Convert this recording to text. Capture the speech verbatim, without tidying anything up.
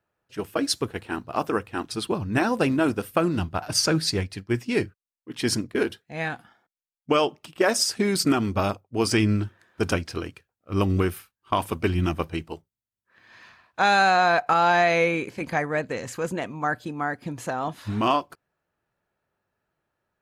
your Facebook account, but other accounts as well. Now they know the phone number associated with you, which isn't good. Yeah. Well, guess whose number was in the data leak, along with half a billion other people? Uh, I think I read this. Wasn't it Marky Mark himself? Mark